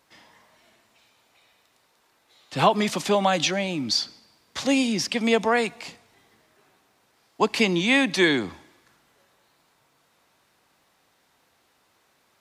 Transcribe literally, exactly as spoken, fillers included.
to help me fulfill my dreams. Please give me a break. What can you do?